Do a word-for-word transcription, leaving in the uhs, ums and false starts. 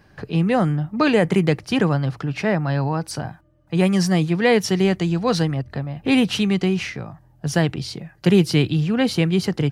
имен были отредактированы, включая моего отца. Я не знаю, является ли это его заметками или чьими-то еще. Записи. третьего июля семьдесят третьего